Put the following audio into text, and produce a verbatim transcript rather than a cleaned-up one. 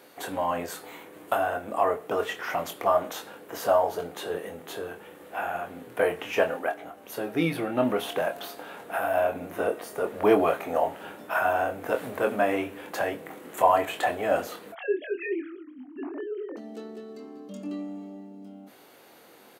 optimize um, our ability to transplant the cells into, into um, very degenerate retina. So these are a number of steps um, that, that we're working on um, that, that may take five to ten years.